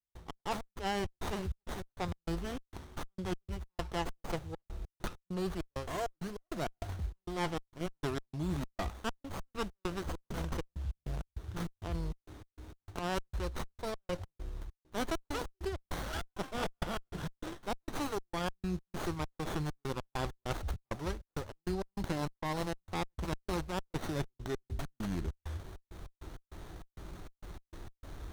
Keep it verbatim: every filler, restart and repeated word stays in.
every day so you picture some movie, and they give you five guesses of what the movie is. Oh, you love that. I love it. You're a real movie buff. I'm super David Lynch, and I like the people, like, that's what I do. That's actually the one piece of my social media that I have left public, so everyone can follow my account, because I feel like that's actually like a good deed.